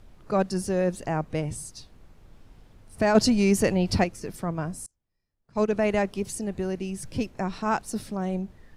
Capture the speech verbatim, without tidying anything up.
God deserves our best. Fail to use it and he takes it from us. Cultivate our gifts and abilities. Keep our hearts aflame